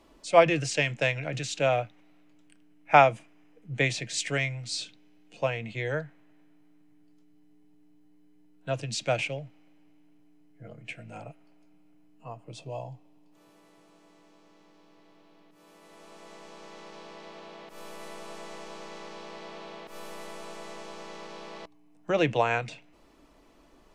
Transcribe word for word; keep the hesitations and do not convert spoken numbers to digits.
So I do the same thing. I just uh, have basic strings playing here. Nothing special. Here, let me turn that off as well. Really bland.